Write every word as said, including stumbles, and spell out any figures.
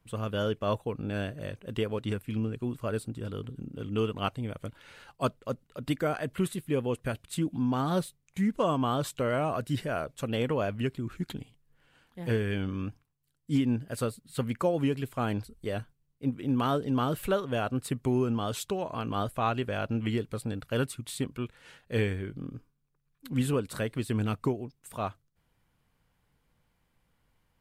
så har været i baggrunden af, af der, hvor de har filmet. Jeg går ud fra det, sådan de har lavet eller noget i den retning i hvert fald. Og, og, og det gør, at pludselig bliver vores perspektiv meget dybere og meget større, og de her tornadoer er virkelig uhyggelige. Ja. Øhm, i en, altså, så vi går virkelig fra en, ja, en, en, meget, en meget flad verden til både en meget stor og en meget farlig verden ved hjælp af sådan en relativt simpel øh, visuelt trick, hvis man har gået fra